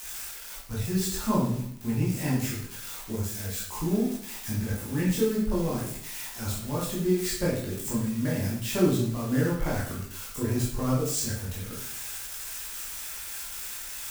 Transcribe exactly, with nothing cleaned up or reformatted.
But his tone, when he answered, was as cool and deferentially polite as was to be expected from a man chosen by Mayor Packard for his private secretary.